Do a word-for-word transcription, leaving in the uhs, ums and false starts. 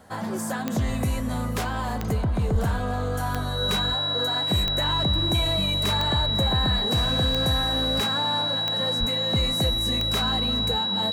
І сам же виноватый. И ла-ла-ла-ла-ла, так мне и надо. Ла-ла-ла-ла-ла, разбили сердце паренька.